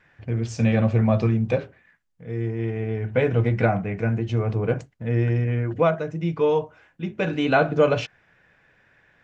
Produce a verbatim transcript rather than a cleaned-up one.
le persone che hanno fermato l'Inter. E Pedro che è grande, grande giocatore. E guarda, ti dico, lì per lì l'arbitro ha lasciato